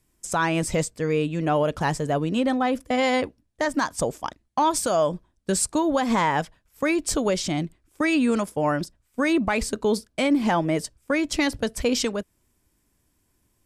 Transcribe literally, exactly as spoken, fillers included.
science, history, you know, the classes that we need in life, that that's not so fun. Also, the school will have free tuition, free uniforms, free bicycles and helmets, free transportation with